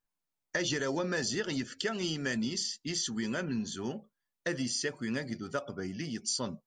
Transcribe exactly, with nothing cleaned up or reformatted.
Agraw amaziɣ yefka i yiman-is iswi amenzu ad issaki agdud aqbayli yeṭṭsen.